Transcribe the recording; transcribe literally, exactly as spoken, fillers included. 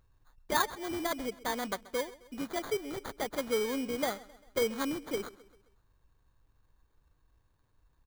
त्याच मुलीला भेटताना बघतो जिच्याशी मीच त्याचं जुळवून दिलं तेव्हा मी चेष्ट